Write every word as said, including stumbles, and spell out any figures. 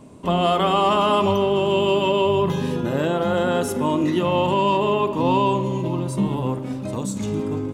Para amor me respondió con dulzor, sos chico